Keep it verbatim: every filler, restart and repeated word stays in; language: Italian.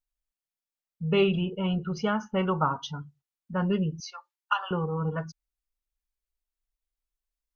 Bailey è entusiasta e lo bacia, dando inizio alla loro relazione.